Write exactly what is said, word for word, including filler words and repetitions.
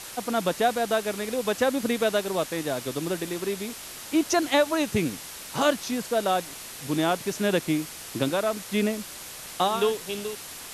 अपना बच्चा पैदा करने के लिए, वो बच्चा भी फ्री पैदा करवाते हैं जाके, तो मतलब डिलीवरी भी, ईच एंड एवरीथिंग, हर चीज़ का इलाज बुनियाद किसने रखी? गंगाराम जी ने। हिंदू हिंदू